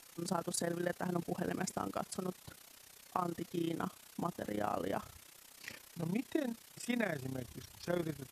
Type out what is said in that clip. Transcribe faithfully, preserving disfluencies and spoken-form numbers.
on saatu selville, että hän on puhelimestaan katsonut anti-Kiina-materiaalia. No miten sinä esimerkiksi, kun sä yrität